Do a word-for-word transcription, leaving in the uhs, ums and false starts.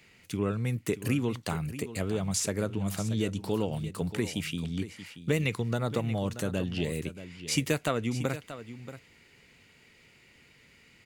particolarmente rivoltante e aveva massacrato una famiglia di coloni, compresi i figli, venne condannato a morte ad Algeri. Si trattava di un bra-